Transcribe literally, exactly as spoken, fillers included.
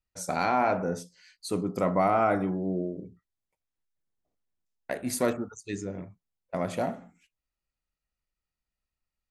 engraçadas sobre o trabalho. ou- Isso ajuda às vezes a relaxar?